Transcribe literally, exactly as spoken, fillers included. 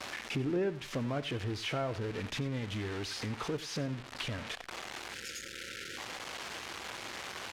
He lived for much of his childhood and teenage years in Cliffsend, Kent.